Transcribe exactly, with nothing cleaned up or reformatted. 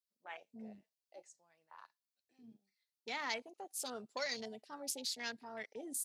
like mm. exploring that. Yeah, I think that's so important. And the conversation around power is